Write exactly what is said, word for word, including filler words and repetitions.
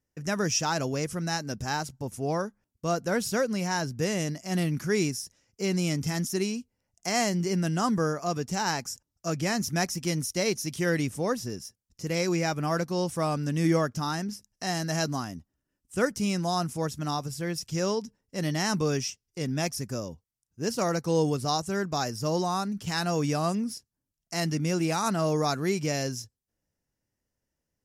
I've never shied away from that in the past before, but there certainly has been an increase in the intensity and in the number of attacks against Mexican state security forces. Today we have an article from the New York Times and the headline, thirteen law enforcement officers killed in an ambush in Mexico. This article was authored by Zolan Cano Youngs and Emiliano Rodriguez.